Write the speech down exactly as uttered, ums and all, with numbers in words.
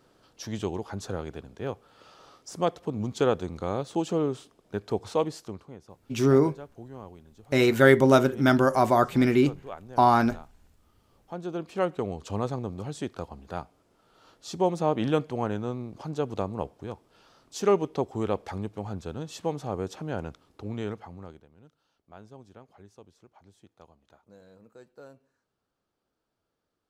주기적으로 관찰하게 되는데요. 스마트폰 문자라든가 소셜 네트워크 서비스 등을 통해서 Drew, a very beloved member of our community, on 환자들은 필요할 경우 전화 상담도 할 수 있다고 합니다. 시범 사업 일 년 동안에는 환자 부담은 없고요. 칠월부터 고혈압, 당뇨병 환자는 시범 사업에 참여하는 동네의원을 방문하게 되면 만성질환 관리 서비스를 받을 수 있다고 합니다. 네, 그러니까 일단